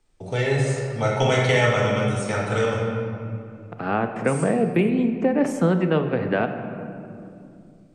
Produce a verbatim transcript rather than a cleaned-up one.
Não conheço. Mas como é que é, mais ou menos assim, a trama? A trama é bem interessante, na verdade.